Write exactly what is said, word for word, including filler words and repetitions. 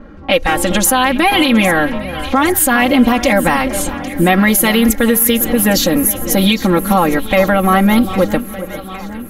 A passenger side vanity mirror, front side impact airbags, memory settings for the seat's position so you can recall your favorite alignment with the